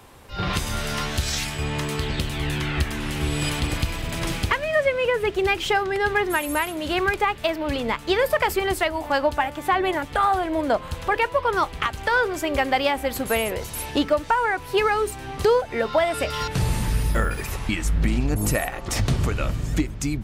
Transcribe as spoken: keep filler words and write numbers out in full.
De Kinect Show, mi nombre es Marimar y mi gamer tag es muy linda. Y en esta ocasión les traigo un juego para que salven a todo el mundo, porque a poco no, a todos nos encantaría ser superhéroes. Y con Power Up Heroes, tú lo puedes ser. Earth is being attacked for the fifty